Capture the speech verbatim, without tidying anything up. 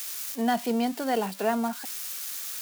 Nacimiento de las ramas.